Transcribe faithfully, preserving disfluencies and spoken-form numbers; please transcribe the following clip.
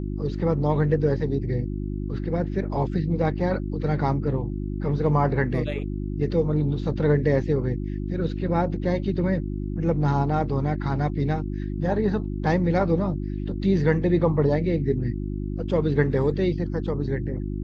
उसके बाद नौ घंटे तो ऐसे बीत गए. उसके बाद फिर ऑफिस में जाके यार उतना काम करो, कम से कम आठ घंटे. वही. ये तो मतलब सत्रह घंटे ऐसे हो गए. फिर उसके बाद क्या है कि तुम्हें मतलब नहाना धोना खाना पीना, यार ये सब टाइम मिला दो ना, तो तीस घंटे भी कम पड़ जाएंगे एक दिन में. और चौबीस घंटे होते ही सिर्फ चौबीस घंटे.